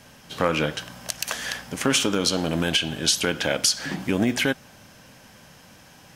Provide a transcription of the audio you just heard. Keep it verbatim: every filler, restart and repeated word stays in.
project. The first of those I'm going to mention is thread tabs. You'll need thread